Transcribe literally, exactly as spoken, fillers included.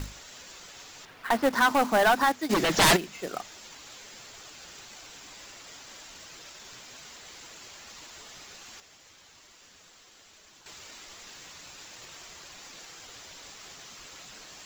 还是他会回到他自己的家里去了？